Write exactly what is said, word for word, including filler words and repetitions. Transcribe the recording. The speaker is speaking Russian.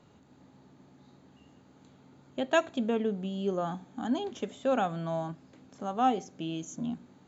я так тебя любила а нынче все равно слова из песни